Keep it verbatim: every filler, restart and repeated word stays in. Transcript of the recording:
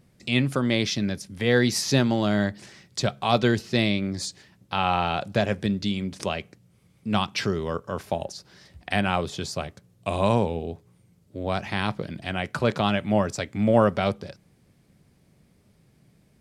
information that's very similar to other things uh, that have been deemed like not true or, or false. And I was just like, oh, what happened? And I click on it more. It's like more about this.